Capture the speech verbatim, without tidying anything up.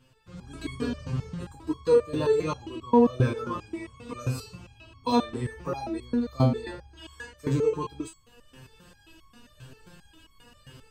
kita एक पुत्र पहला लिया होगा तो ले मारने प्लस पालने पढ़ाने खाने फिर जो पुत्र